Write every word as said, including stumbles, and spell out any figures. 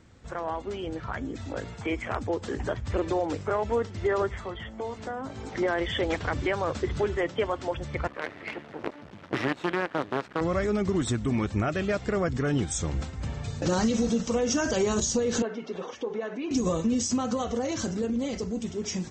Правовые механизмы здесь работают да, с трудом и пробуют сделать хоть что-то для решения проблемы, используя те возможности, которые существуют. Жители Одесского района Грузии думают, надо ли открывать границу. Да, они будут проезжать, а я своих родителей, чтобы я видела, не смогла проехать, для меня это будет очень